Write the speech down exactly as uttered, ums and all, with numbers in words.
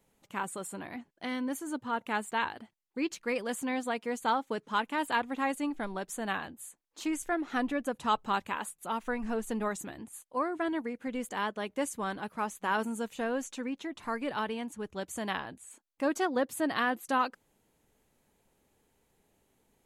Podcast listener, and this is a podcast ad. Reach great listeners like yourself with podcast advertising from Libsyn Ads. Choose from hundreds of top podcasts offering host endorsements, or run a reproduced ad like this one across thousands of shows to reach your target audience with Libsyn Ads. Go to libsyn ads dot com.